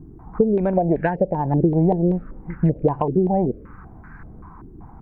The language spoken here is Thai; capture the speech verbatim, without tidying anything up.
พรุ่งนี้มันวันหยุดราชการนั้นรู้หรือยังหยุดยาวด้วย